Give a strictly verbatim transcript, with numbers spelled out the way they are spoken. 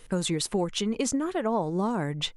Hozier's fortune is not at all large.